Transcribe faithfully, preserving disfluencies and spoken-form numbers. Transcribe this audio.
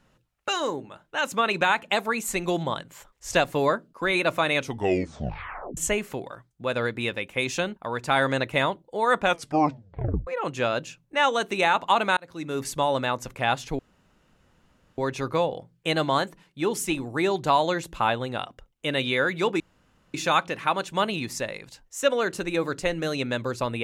Boom! That's money back every single month. Step four, create a financial goal for save for, whether it be a vacation, a retirement account, or a pet's birth. We don't judge. Now let the app automatically move small amounts of cash towards your goal. In a month, you'll see real dollars piling up. In a year, you'll be shocked at how much money you saved. Similar to the over ten million members on the